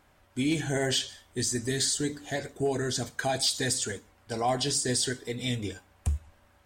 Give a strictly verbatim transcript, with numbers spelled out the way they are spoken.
Bihar is the district headquarters of Kutch District, the largest district in India.